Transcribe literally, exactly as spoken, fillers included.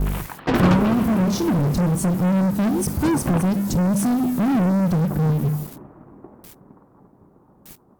For information on the Thompson Iron Funds, please visit thompson iron dot com.